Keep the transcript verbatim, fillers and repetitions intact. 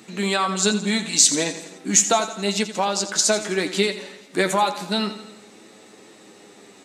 Dünyamızın büyük ismi Üstad Necip Fazıl Kısakürek'i vefatının